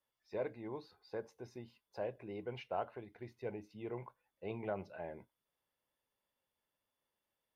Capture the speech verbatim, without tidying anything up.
Sergius setzte sich zeitlebens stark für die Christianisierung Englands ein.